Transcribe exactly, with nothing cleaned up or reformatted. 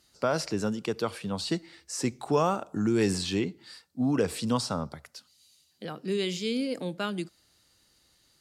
passe, les indicateurs financiers, c'est quoi l'E S G ou la finance à impact? Alors, l'E S G, on parle du